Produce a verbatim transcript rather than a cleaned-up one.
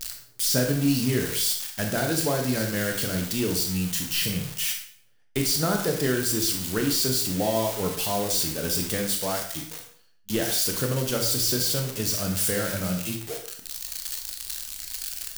seventy years. And that is why the American ideals need to change. It's not that there is this racist law or policy that is against black people. Yes, the criminal justice system is unfair and unequal.